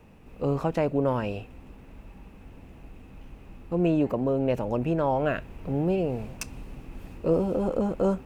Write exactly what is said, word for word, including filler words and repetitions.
เออเข้าใจกูหน่อยก็มีอยู่กับมึงเนี่ยสองคนพี่น้องอ่ะมึงไม่เออเออเออเออ